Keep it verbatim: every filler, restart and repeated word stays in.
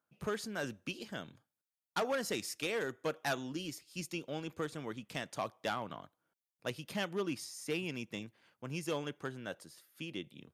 person that's beat him. I wouldn't say scared, but at least he's the only person where he can't talk down on. Like, he can't really say anything when he's the only person that's defeated you.